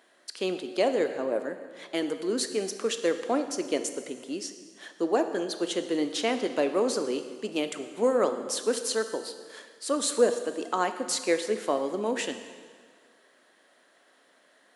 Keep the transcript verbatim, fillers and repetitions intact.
came together, however, and the Blueskins pushed their points against the Pinkies, the weapons which had been enchanted by Rosalie began to whirl in swift circles, so swift that the eye could scarcely follow the motion.